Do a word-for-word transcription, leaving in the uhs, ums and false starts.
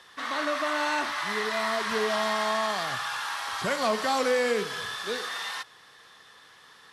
慢了吧？要啊要啊！請劉教練。你